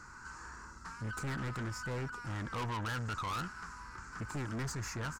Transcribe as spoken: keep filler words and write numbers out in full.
You can't make a mistake and over-rev the car. You can't miss a shift.